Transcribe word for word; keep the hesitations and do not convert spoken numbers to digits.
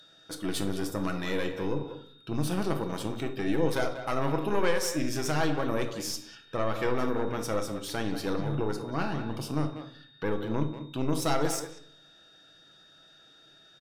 las colecciones de esta manera y todo, tú no sabes la formación que te dio. O sea, a lo mejor tú lo ves y dices, ay, bueno, X, trabajé doblando ropa en Zara hace muchos años, y a lo mejor lo ves como, ay, no pasó nada. Pero tú no, tú no sabes